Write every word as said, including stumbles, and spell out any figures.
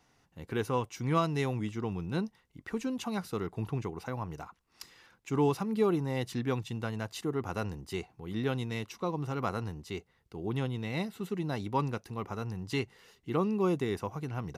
그래서 중요한 내용 위주로 묻는 이 표준 청약서를 공통적으로 사용합니다. 주로 삼 개월 이내에 질병 진단이나 치료를 받았는지, 뭐 일 년 이내에 추가 검사를 받았는지, 또 오 년 이내에 수술이나 입원 같은 걸 받았는지 이런 거에 대해서 확인을 합니다.